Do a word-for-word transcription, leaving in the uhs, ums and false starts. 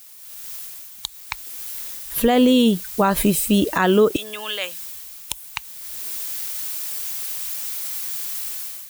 Fleli wafifi alo inyule.